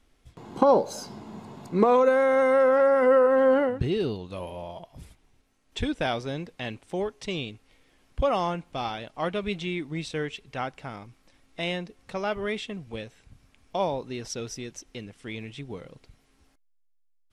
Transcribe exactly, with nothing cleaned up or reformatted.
Pulse. Motor. Build Off. two thousand fourteen. Put on by R W G Research dot com and collaboration with all the associates in the free energy world.